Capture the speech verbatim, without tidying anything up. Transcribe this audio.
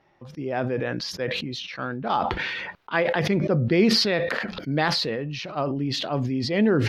of the evidence that he's churned up. I, I think the basic message, at least of these interviews,